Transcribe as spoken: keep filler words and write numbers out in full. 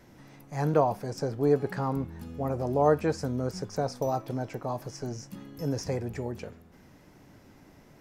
and office, as we have become one of the largest and most successful optometric offices in the state of Georgia.